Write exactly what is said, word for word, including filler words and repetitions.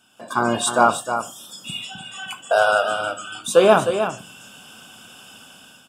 that kind of stuff. Um, so yeah, so yeah.